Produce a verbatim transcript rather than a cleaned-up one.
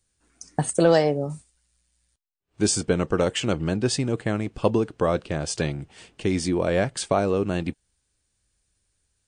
Hasta luego. This has been a production of Mendocino County Public Broadcasting, K Z Y X Philo ninety.